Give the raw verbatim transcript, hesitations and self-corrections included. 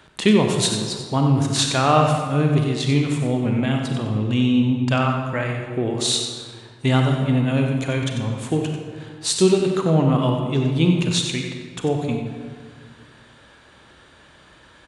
Two officers, one with a scarf over his uniform and mounted on a lean, dark grey horse, the other in an overcoat and on foot, stood at the corner of Ilyinka Street talking.